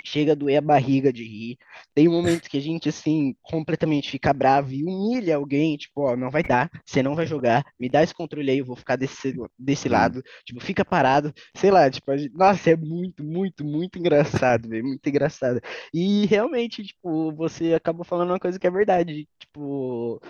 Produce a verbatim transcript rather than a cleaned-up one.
chega a doer a barriga de rir. Tem momentos que a gente, assim, completamente fica bravo e humilha alguém, tipo, ó, não vai dar, você não vai jogar, me dá esse controle aí, eu vou ficar desse, desse Sim. lado, tipo, fica parado, sei lá, tipo, a gente... nossa, é muito, muito, muito engraçado, velho, muito engraçado. E realmente, tipo, você acabou falando uma coisa que é verdade, tipo,